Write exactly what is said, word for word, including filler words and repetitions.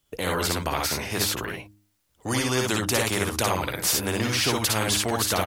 eras in boxing history. Relive their decade of dominance in the new Showtime Sports documentary.